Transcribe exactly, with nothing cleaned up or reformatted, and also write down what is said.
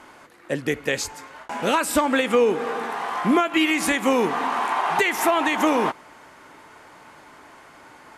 Elle déteste. Rassemblez-vous, mobilisez-vous, défendez-vous.